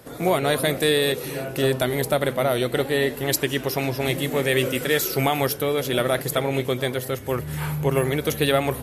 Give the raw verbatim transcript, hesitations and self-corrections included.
Bueno, hay gente que también está preparado. Yo creo que, que en este equipo somos un equipo de veintitrés, sumamos todos y la verdad que estamos muy contentos todos por, por los minutos que llevamos